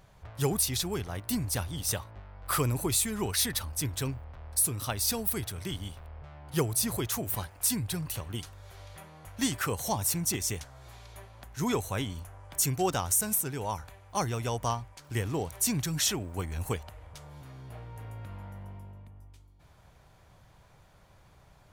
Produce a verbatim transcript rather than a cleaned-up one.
尤其是未来定价意向可能会削弱市场竞争，损害消费者利益，有机会触犯竞争条例，立刻划清界限。如有怀疑，请拨打三四六二二幺幺八联络竞争事务委员会。